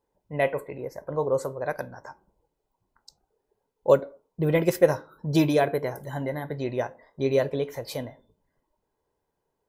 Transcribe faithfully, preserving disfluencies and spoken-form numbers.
Net of TDS है, अपन को gross up वगैरह करना था। और डिविडेंड किस पे था, जीडीआर पे था, ध्यान देना यहाँ पे जीडीआर, जीडीआर के लिए एक सेक्शन है।